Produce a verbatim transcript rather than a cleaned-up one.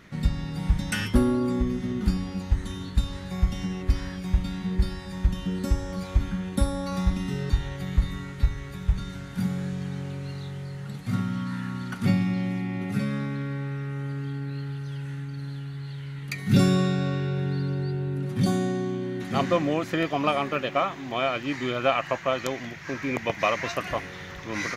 নামটো মোৰ শ্ৰী কমলাকান্ত ডেকা। মই আজি দুই হাজাৰ আঠৰ পৰা যাওঁ, বাৰ বছৰ